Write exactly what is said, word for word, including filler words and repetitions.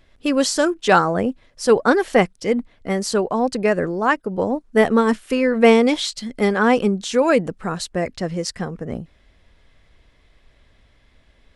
He was so jolly, so unaffected, and so altogether likable that my fear vanished, and I enjoyed the prospect of his company.